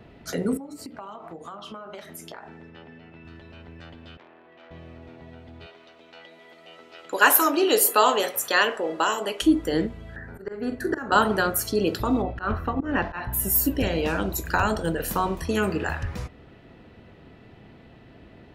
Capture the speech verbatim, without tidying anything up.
Ce nouveau support pour rangement vertical. Pour assembler le support vertical pour barre de Clayton, vous devez tout d'abord identifier les trois montants formant la partie supérieure du cadre de forme triangulaire.